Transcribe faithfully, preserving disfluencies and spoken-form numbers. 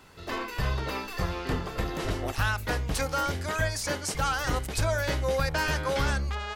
What happened to the grace and style of touring way back when?